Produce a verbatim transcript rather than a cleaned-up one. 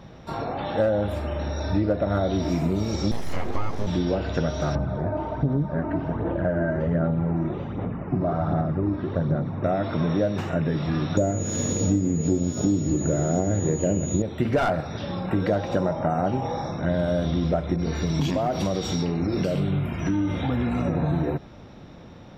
Eh, di Batanghari ini beberapa dua kecamatan ya. Hmm. Eh, eh, yang baru kita data, kemudian ada juga di Bungku juga, ya kan, artinya tiga ya, tiga kecamatan eh, di Batin dua puluh empat, Marosulu dan di